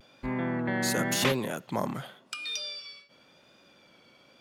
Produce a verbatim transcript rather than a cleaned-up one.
Сообщение от мамы.